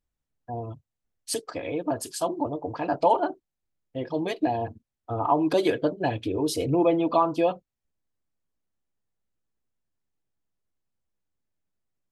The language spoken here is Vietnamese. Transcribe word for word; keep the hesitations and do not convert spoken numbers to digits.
ờ, sức khỏe và sức sống của nó cũng khá là tốt á. Thì không biết là ờ, ông có dự tính là kiểu sẽ nuôi bao nhiêu con chưa?